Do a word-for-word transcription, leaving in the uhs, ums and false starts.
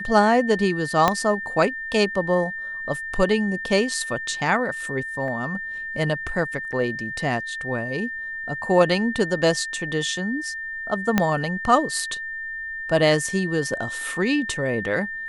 implied that he was also quite capable of putting the case for tariff reform in a perfectly detached way, according to the best traditions of the Morning Post. But as he was a free trader,